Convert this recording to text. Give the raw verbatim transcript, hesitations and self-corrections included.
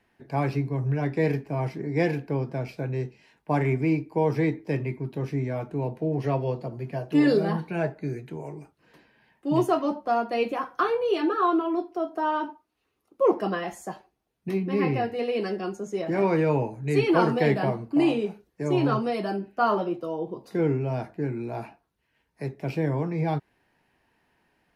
Taisinko minä kertaa, kertoo tässä, niin pari viikkoa sitten, niin kun tosiaan tuo puusavota, mikä tuolla nyt näkyy tuolla. Puusavottaa teit. Ja, ai niin, ja mä oon ollut tota, Pulkkamäessä. Niin, Mehän niin. käytiin Liinan kanssa siellä. Joo, joo. Niin, siinä on meidän, niin, siinä on meidän talvitouhut. Kyllä, kyllä. Että se on ihan